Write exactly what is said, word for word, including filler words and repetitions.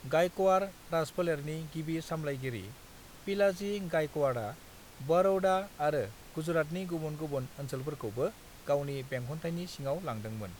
गायकवाड़ राजफोलेरनि गिबि सामलायगिरि पिलाजी गायकवाड़आ बड़ौदा आरो गुजरातनि गुबुन गुबुन ओनसोलफोरखौबो गावनि बेंखनथायनि सिङाव लांदोंमोन।